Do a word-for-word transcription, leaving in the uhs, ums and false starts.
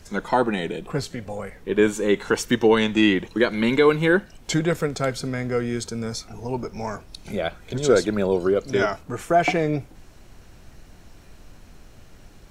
And they're carbonated. Crispy boy. It is a crispy boy indeed. We got mango in here. Two different types of mango used in this. A little bit more. Yeah. Can it's you just, uh, give me a little re-up too? Yeah. Refreshing.